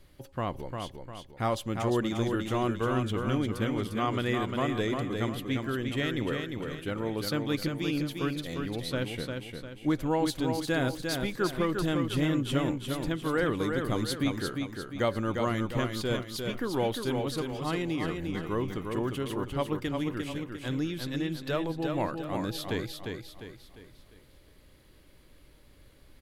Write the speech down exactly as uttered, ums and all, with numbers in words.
Problems. Problems. House Majority House Leader Majority John Burns of Newington was nominated Monday to become Speaker in January, when the General Assembly convenes for its annual session. With Ralston's death, Speaker Pro Tem Jan Jones temporarily becomes Speaker. Governor Brian Kemp said Speaker Ralston was a pioneer in the growth of Georgia's Republican leadership and leaves an indelible mark on this state.